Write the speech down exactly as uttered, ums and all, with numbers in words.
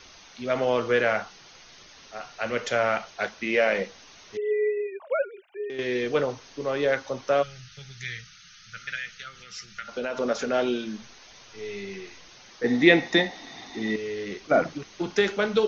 y vamos a volver a, a, a nuestras actividades. Eh, bueno, tú nos habías contado un poco que también habías quedado con su campeonato nacional eh, pendiente. Eh, claro. ¿Ustedes cuándo,